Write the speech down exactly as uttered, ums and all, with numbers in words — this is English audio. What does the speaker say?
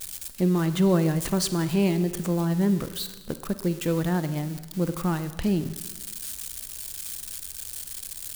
In my joy, I thrust my hand into the live embers, but quickly drew it out again with a cry of pain.